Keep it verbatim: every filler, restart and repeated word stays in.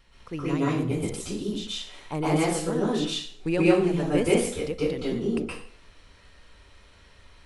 Clean nine minutes to each. And, and as for lunch, we only have a biscuit dipped in ink.